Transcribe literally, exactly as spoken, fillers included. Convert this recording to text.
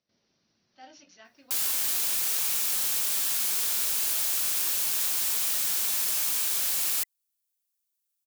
That is exactly what...